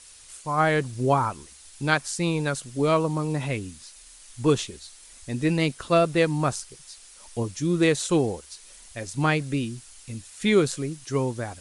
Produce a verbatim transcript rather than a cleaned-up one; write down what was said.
fired wildly, not seeing us well among the haze, bushes, and then they clubbed their muskets, or drew their swords, as might be, and furiously drove at us.